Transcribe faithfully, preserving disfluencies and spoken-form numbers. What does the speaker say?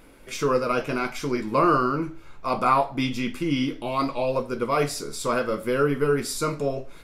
make sure that I can actually learn about B G P on all of the devices. So I have a very, very simple